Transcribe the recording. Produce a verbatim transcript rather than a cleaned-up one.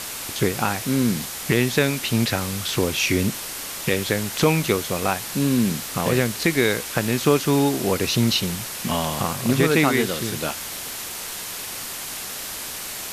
最爱。嗯，人生平常所寻，人生终究所赖。嗯，啊，我想这个很能说出我的心情。哦，啊，我觉得这个是的。